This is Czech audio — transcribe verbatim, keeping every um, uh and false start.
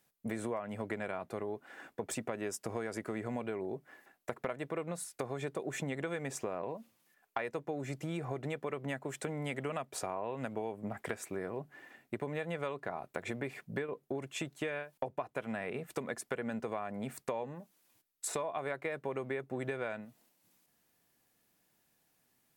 vizuálního generátoru, po případě z toho jazykového modelu, tak pravděpodobnost toho, že to už někdo vymyslel a je to použitý hodně podobně, jako už to někdo napsal nebo nakreslil, je poměrně velká. Takže bych byl určitě opatrnej v tom experimentování, v tom, co a v jaké podobě půjde ven.